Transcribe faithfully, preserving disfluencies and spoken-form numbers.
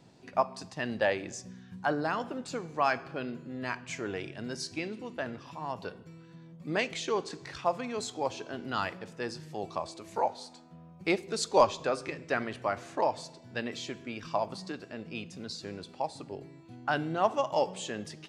up to ten days. Allow them to ripen naturally and the skins will then harden. Make sure to cover your squash at night if there's a forecast of frost. If the squash does get damaged by frost, then it should be harvested and eaten as soon as possible. Another option to